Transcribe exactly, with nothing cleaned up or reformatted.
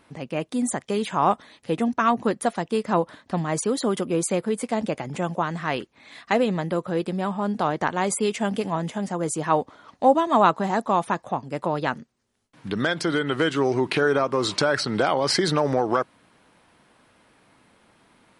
題嘅堅實基礎，其中包括執法機構同埋少數族裔社區之間嘅緊張關係。喺被問到佢點樣看待達拉斯槍擊案槍手嘅時候，奧巴馬話佢係一個發狂嘅個人。Demented individual who carried out those attacks in Dallas, he's no more rep-